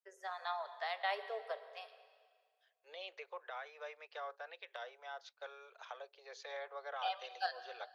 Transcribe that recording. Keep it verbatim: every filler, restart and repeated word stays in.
जाना होता है, डाई तो करते हैं। नहीं देखो डाई वाई में क्या होता है ना कि डाई में आजकल हालांकि जैसे ऐड वगैरह आते हैं, लेकिन मुझे लगता